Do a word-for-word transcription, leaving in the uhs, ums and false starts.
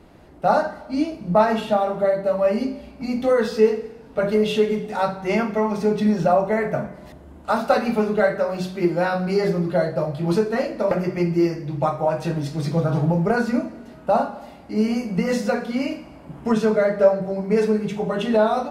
tá? E baixar o cartão aí e torcer para que ele chegue a tempo para você utilizar o cartão. As tarifas do cartão Espelho é a mesma do cartão que você tem, então vai depender do pacote de serviço que você contratou com o Banco Brasil, tá? E desses aqui, por seu cartão com o mesmo limite compartilhado,